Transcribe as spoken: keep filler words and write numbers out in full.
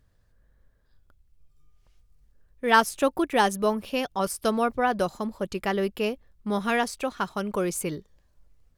ৰাষ্ট্ৰকূট ৰাজবংশে অষ্টমৰ পৰা দশম শতিকালৈকে মহাৰাষ্ট্ৰ শাসন কৰিছিল।